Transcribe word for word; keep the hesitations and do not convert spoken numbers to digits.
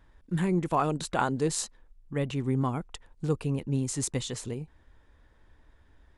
"Hanged if I understand this," Reggie remarked, looking at me suspiciously.